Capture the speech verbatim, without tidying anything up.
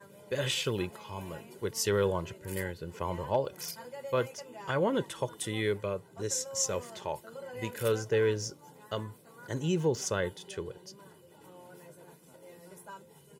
especially common with serial entrepreneurs and founderholics. But I want to talk to you about this self-talk because there is um, an evil side to it.